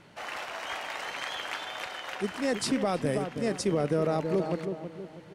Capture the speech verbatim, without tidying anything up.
इतनी अच्छी बात है, इतनी अच्छी बात है। और आप लोग मतलब